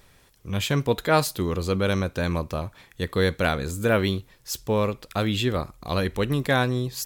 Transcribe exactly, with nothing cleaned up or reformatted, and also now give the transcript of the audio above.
V našem podcastu rozebereme témata, jako je právě zdraví, sport a výživa, ale i podnikání,